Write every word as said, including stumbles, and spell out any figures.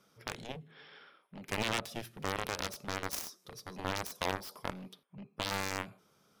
K I. Und generativ bedeutet erstmal, dass, dass was Neues rauskommt. Und bei